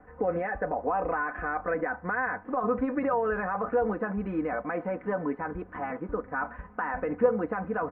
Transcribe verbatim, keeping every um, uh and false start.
ตัวนี้จะบอกว่าราคาประหยัดมากบอกทุกคลิปวิดีโอเลยนะครับว่าเครื่องมือช่างที่ดีเนี่ยไม่ใช่เครื่องมือช่างที่แพงที่สุดครับแต่เป็นเครื่องมือช่างที่เรา